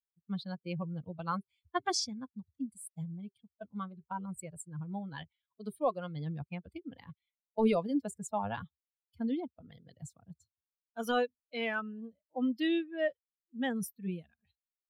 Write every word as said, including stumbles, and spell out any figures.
Man känner att det är hormonell obalans. Att man känner att något inte stämmer i kroppen och man vill balansera sina hormoner. Och då frågar de mig om jag kan hjälpa till med det. Och jag vet inte vad jag ska svara. Kan du hjälpa mig med det svaret? Alltså, eh, om du menstruerar